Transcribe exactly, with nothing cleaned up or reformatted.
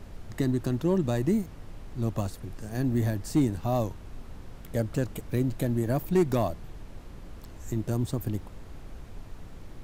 it can be controlled by the low pass filter, and we had seen how capture range can be roughly got in terms of an